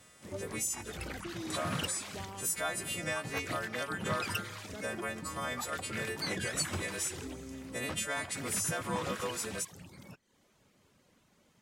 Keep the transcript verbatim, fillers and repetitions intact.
The skies of humanity are never darker than when crimes are committed against the innocent. An interaction with several of those innocent